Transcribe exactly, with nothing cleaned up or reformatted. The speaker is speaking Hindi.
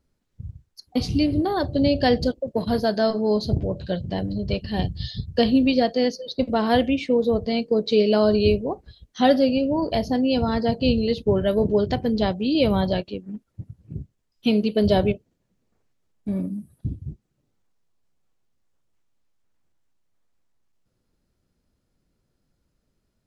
इसलिए ना अपने कल्चर को बहुत ज्यादा वो सपोर्ट करता है, मैंने देखा है। कहीं भी जाते हैं, जैसे उसके बाहर भी शोज होते हैं, कोचेला और ये वो, हर जगह वो ऐसा नहीं है वहां जाके इंग्लिश बोल रहा है, वो बोलता पंजाबी ही है वहां जाके भी, हिंदी पंजाबी। हम्म।